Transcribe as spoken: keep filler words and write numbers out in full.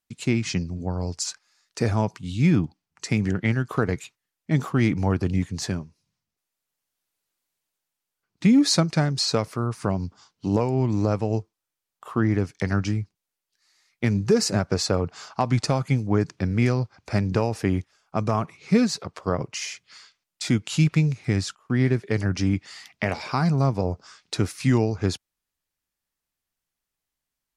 education worlds to help you tame your inner critic and create more than you consume. Do you sometimes suffer from low-level creative energy? In this episode, I'll be talking with Emil Pandolfi about his approach to keeping his creative energy at a high level to fuel his